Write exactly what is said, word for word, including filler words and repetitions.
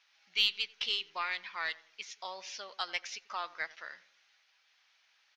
David K. Barnhart is also a lexicographer.